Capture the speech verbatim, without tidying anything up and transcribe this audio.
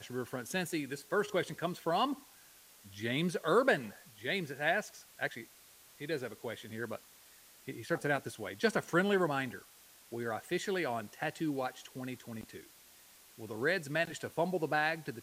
Riverfront Cincy. This first question comes from James Urban. James asks, actually, he does have a question here, but he starts it out this way. Just a friendly reminder. We are officially on Tattoo Watch twenty twenty-two. Will the Reds manage to fumble the bag to the